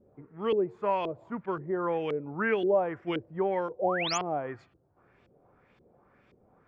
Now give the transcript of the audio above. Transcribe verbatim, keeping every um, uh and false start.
really saw a superhero in real life with your own eyes.